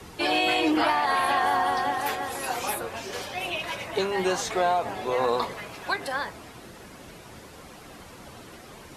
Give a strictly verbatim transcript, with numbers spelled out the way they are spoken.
In the scrapbook. We're done.